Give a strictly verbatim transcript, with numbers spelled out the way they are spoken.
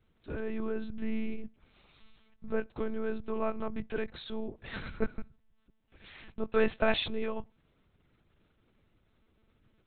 To je U S D. Vertcoin U S dolar na Bitrexu. No to je strašný, jo.